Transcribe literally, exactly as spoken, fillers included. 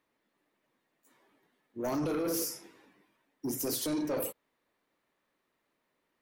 Wanderers is the strength of